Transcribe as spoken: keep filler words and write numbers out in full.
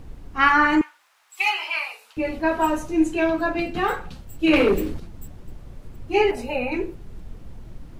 and kill him. Kill का past tense क्या होगा बेटा? Kill. Kill him